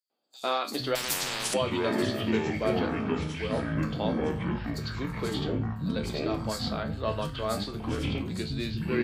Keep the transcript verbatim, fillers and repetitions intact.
Uh, Mister Adams, why have you done this huge budget? Well, Tom, that's a good question. Let me start by saying that I'd like to answer the question because it is a very